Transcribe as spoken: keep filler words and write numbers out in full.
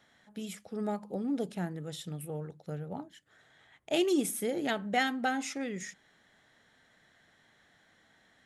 Bir iş kurmak, onun da kendi başına zorlukları var. En iyisi, ya ben ben şöyle düşünüyorum.